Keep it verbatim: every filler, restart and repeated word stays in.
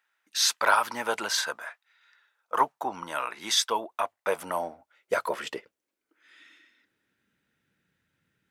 správně vedle sebe. Ruku měl jistou a pevnou, jako vždy.